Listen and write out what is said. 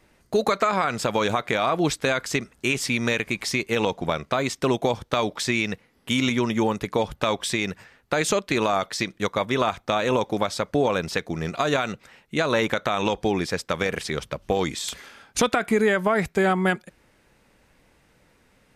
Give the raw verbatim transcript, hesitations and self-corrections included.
Kuka tahansa voi hakea avustajaksi esimerkiksi elokuvan taistelukohtauksiin, kiljunjuontikohtauksiin tai sotilaaksi, joka vilahtaa elokuvassa puolen sekunnin ajan ja leikataan lopullisesta versiosta pois. Sotakirjeen vaihtajamme